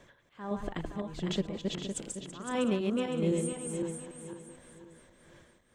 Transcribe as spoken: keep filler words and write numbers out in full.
Health and relationship issues. My name is